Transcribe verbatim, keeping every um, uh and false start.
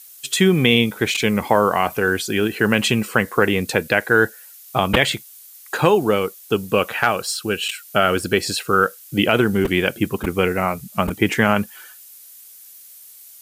two main Christian horror authors that you'll hear mentioned, Frank Peretti and Ted Decker. Um, they actually co-wrote the book House, which uh, was the basis for the other movie that people could have voted on on the Patreon.